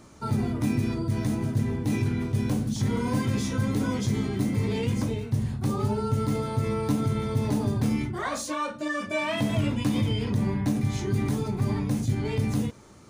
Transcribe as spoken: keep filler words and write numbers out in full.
Juro, juro, juro, crazy. Oh, I shot the day. Juro, muito easy.